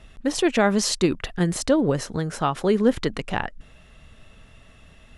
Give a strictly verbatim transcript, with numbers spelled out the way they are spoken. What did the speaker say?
Mister Jarvis stooped and, still whistling softly, lifted the cat.